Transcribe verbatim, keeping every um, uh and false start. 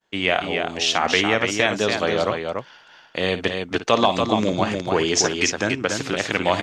هي او مش شعبيه بس هي انديه صغيره. آه، بت- بتطلع نجوم ومواهب كويسه جدا، بس في الاخر المواهب